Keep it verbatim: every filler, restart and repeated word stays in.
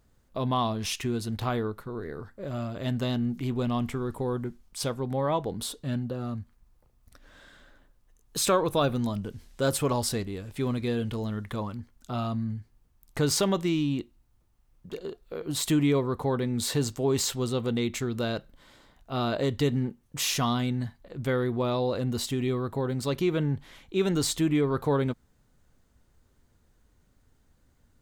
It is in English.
homage to his entire career. Uh, and then he went on to record several more albums. And um, start with Live in London. That's what I'll say to you if you want to get into Leonard Cohen. Um, 'cause some of the studio recordings, his voice was of a nature that uh, it didn't shine very well in the studio recordings. Like even even the studio recording of